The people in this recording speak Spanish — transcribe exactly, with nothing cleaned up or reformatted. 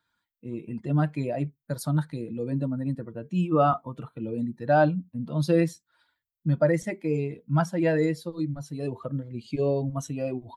Eh, el tema que hay personas que lo ven de manera interpretativa, otros que lo ven literal. Entonces, me parece que más allá de eso y más allá de buscar una religión, más allá de buscar